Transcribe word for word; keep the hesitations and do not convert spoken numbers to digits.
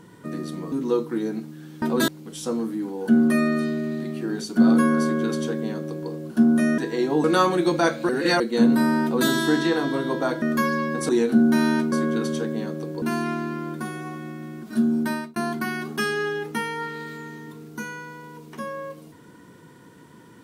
Bass mode. Locrian, which some of you will be curious about. I suggest checking out the book. The Aeolian. Now I'm going to go back again. I was in Phrygian. I'm going to go back. It's Aeolian. I suggest checking out the book.